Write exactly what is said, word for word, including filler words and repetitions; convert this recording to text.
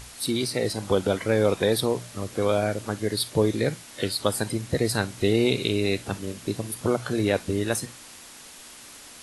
sí, se desenvuelve alrededor de eso. No te voy a dar mayor spoiler. Es bastante interesante, eh, también digamos por la calidad de las